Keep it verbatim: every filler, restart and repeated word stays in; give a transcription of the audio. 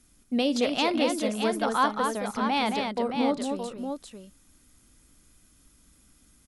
Major, Major Anderson, Anderson was the officer in command at Fort Moultrie.